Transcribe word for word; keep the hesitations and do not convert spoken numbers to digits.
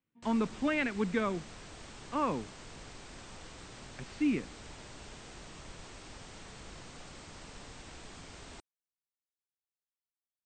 on the planet would go, oh, I see it.